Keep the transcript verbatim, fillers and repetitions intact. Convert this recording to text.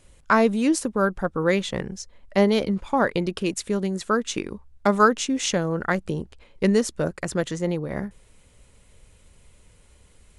I've used the word preparations, and it in part indicates Fielding's virtue, a virtue shown, I think, in this book as much as anywhere.